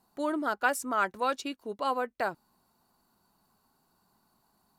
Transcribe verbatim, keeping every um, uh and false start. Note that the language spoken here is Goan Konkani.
पूण म्हाका स्मार्ट वॉच ही खूब आवडटा.